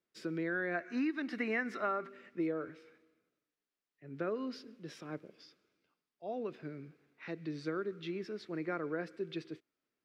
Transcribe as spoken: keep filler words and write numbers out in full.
Samaria, even to the ends of the earth. And those disciples, all of whom had deserted Jesus when he got arrested just a